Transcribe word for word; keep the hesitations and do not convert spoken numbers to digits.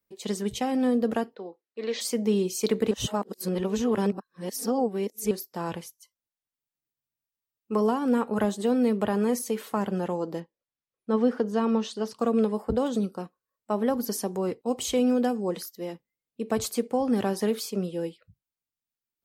чрезвычайную доброту, и лишь седые, серебрившие вжуран высовывает ее старость. Была она урожденной баронессой Фарнроде, но выход замуж за скромного художника повлек за собой общее неудовольствие и почти полный разрыв с семьей.